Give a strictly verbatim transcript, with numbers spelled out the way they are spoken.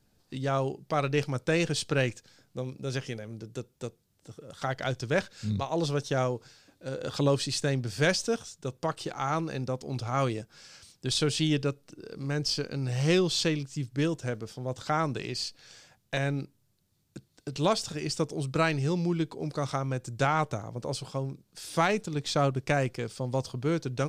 jouw paradigma tegenspreekt, dan, dan zeg je, nee, dat, dat, dat, dat ga ik uit de weg. Hmm. Maar alles wat jouw uh, geloofssysteem bevestigt, dat pak je aan en dat onthoud je. Dus zo zie je dat mensen een heel selectief beeld hebben van wat gaande is. En het, het lastige is dat ons brein heel moeilijk om kan gaan met de data. Want als we gewoon feitelijk zouden kijken van wat gebeurt er, dan